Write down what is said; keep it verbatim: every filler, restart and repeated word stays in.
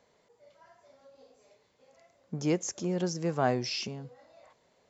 детские развивающие